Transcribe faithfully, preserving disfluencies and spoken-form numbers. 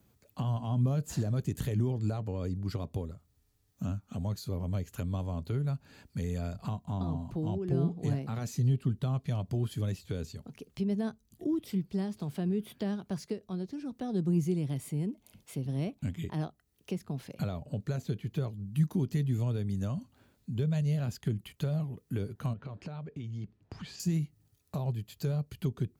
en, en motte, si la motte est très lourde, l'arbre, il ne bougera pas, là. Hein? À moins que ce soit vraiment extrêmement venteux, là. Mais euh, en, en, en pot, en pot là, et ouais. enraciné tout le temps, puis en pot, suivant la situation. OK. Puis maintenant, où tu le places, ton fameux tuteur? Parce qu'on a toujours peur de briser les racines, c'est vrai. OK. Alors, qu'est-ce qu'on fait? Alors, on place le tuteur du côté du vent dominant, de manière à ce que le tuteur, le, quand, quand l'arbre il est poussé hors du tuteur, plutôt que de